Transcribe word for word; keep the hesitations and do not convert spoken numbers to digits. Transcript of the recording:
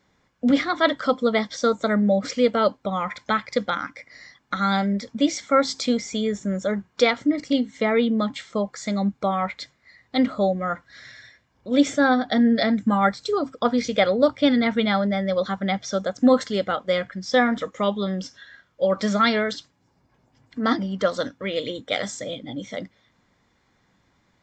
we have had a couple of episodes that are mostly about Bart back to back, and these first two seasons are definitely very much focusing on Bart and Homer. Lisa and, and Marge do obviously get a look in, and every now and then they will have an episode that's mostly about their concerns or problems or desires. Maggie doesn't really get a say in anything.